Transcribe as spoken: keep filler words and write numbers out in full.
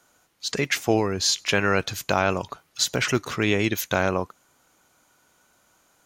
Stage four is generative dialogue, especially creative dialogue.